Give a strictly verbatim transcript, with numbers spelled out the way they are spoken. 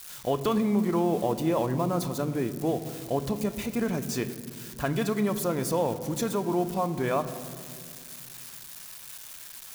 어떤 핵무기로 어디에 얼마나 저장돼 있고 어떻게 폐기를 할지 단계적인 협상에서 구체적으로 포함돼야